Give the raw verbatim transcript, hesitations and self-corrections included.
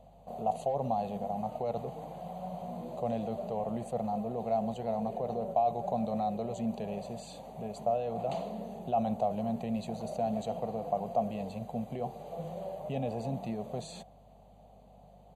la forma de llegar a un acuerdo. Con el doctor Luis Fernando logramos llegar a un acuerdo de pago condonando los intereses de esta deuda. Lamentablemente a inicios de este año ese acuerdo de pago también se incumplió y en ese sentido pues